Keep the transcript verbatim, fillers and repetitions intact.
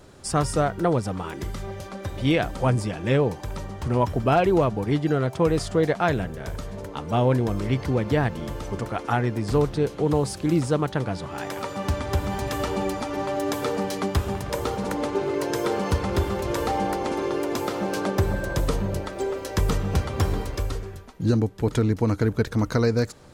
sasa na wa zamani. Pia kuanzia leo kuna wakubali wa Aboriginal na Torres Strait Islander ambao ni wamiliki wa jadi kutoka ardhi zote unaosikiliza matangazo haya. Jambo pote lipo na karibu katika makala idhaa